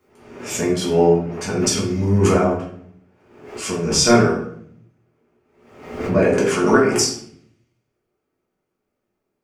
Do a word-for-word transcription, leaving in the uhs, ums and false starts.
things will tend to move out from the center, but at different rates.